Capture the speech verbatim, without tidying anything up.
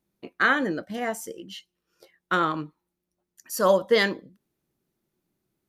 on in the passage. Um, so then